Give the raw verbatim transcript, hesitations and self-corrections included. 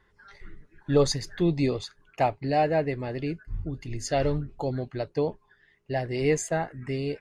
Los estudios Tablada de Madrid utilizaron como plató la dehesa de